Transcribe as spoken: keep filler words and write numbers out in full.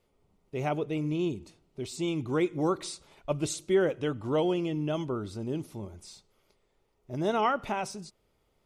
They have what they need. They're seeing great works of the Spirit. They're growing in numbers and influence. And then our passage